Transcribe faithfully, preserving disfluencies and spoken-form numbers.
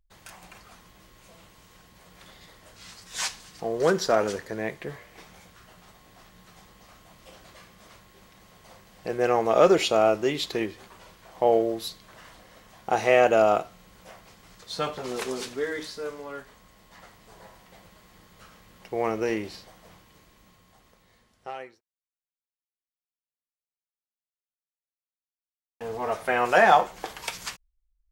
on one side of the connector, and then on the other side, these two holes, I had uh, something that looked very similar to one of these. And what I found out